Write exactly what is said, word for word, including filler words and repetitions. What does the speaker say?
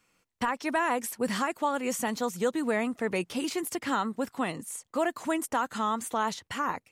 Pack your bags with high-quality essentials you'll be wearing for vacations to come with Quince. Go to quince.com slash pack